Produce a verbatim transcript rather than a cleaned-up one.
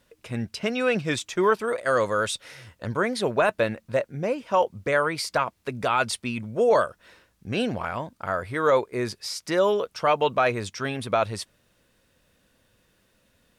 continuing his tour through Arrowverse, and brings a weapon that may help Barry stop the Godspeed War. Meanwhile, our hero is still troubled by his dreams about his